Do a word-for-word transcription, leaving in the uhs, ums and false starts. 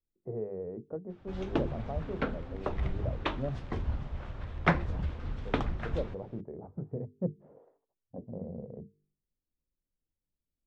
えー、いっかげつぶりだからさんしゅうかんだったぐらいですね。ちょっと忙しいということで、えー